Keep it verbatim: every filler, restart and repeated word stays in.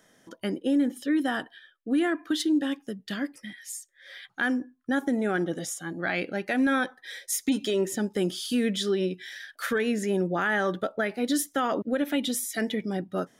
And in and through that, we are pushing back the darkness. I'm nothing new under the sun, right? Like, I'm not speaking something hugely crazy and wild, but like, I just thought, what if I just centered my book